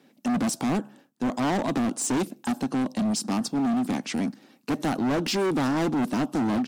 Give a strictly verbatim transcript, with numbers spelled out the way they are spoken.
And the best part? They're all about safe, ethical, and responsible manufacturing. Get that luxury vibe without the luxury.